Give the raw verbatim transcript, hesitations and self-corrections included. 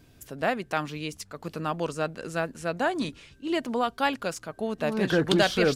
Да, ведь там же есть какой-то набор зад- за- заданий, или это была калька с какого-то, опять ну, же, Будапештского